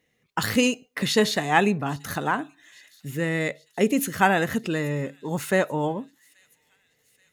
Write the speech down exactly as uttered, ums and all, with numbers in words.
הכי קשה שהיה לי בהתחלה, זה הייתי צריכה ללכת לרופא אור,